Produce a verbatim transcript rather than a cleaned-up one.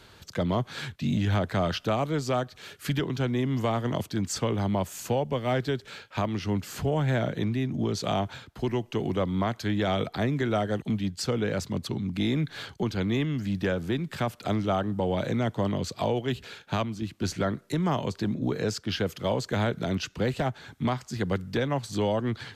Die I H K Stade sagt, viele Unternehmen waren auf den Zollhammer vorbereitet, haben schon vorher in den U S A Produkte oder Material eingelagert, um die Zölle erstmal zu umgehen. Unternehmen wie der Windkraftanlagenbauer Enercon aus Aurich haben sich bislang immer aus dem U S-Geschäft rausgehalten. Ein Sprecher macht sich aber dennoch Sorgen,